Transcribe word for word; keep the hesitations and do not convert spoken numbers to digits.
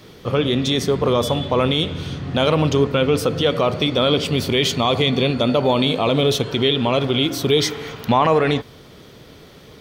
N G Sivaprakasam, Palani நகரமன்ற உறுப்பினர்கள் சத்யா, கார்த்திக், தனலட்சுமி, சுரேஷ், நாகேந்திரன், தண்டபாணி, அலமேலு சக்திவேல், மலர்விழி, சுரேஷ், மாணவரணி